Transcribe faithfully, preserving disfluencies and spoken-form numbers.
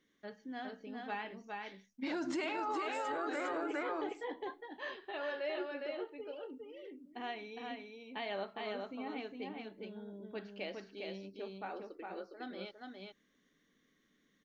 Assinando, eu tenho vários, vários. Meu Deus, meu Deus, meu Deus. Eu olhei, eu olhei assim, como assim? Aí, aí, aí ela falou aí ela assim, falou ah, eu assim, tenho, ah, eu tenho um podcast, podcast que, que eu falo que eu sobre falo relacionamento. relacionamento.